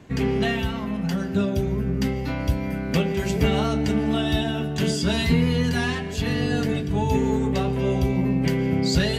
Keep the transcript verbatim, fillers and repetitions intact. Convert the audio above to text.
Down her door, but there's nothing left to say. That Chevy four by four said